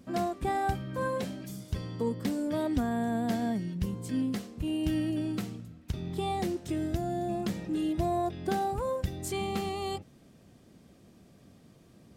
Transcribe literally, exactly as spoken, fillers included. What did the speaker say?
のか僕は毎日研究にもっと